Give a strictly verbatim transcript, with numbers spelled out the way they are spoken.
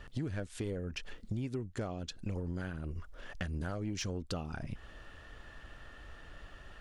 You have feared neither God nor man, and now you shall die.